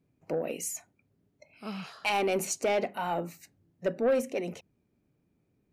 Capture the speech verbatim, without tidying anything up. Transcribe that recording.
boys. Oh. And instead of the boys getting